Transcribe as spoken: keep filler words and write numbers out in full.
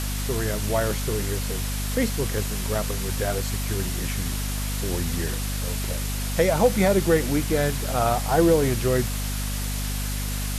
Story on Wire Story here says, Facebook has been grappling with data security issues for years. Okay. Hey, I hope you had a great weekend. Uh, I really enjoyed